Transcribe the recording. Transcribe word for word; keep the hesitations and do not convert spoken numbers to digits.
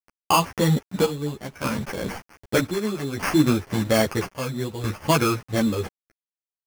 often daily occurrences, but giving and receiving feedback is arguably harder than most